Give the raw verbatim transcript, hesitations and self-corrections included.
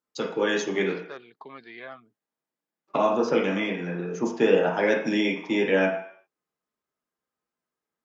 مسلسل كويس وكده. مسلسل كوميدي جامد. اه مسلسل جميل، شفت حاجات ليه كتير يعني.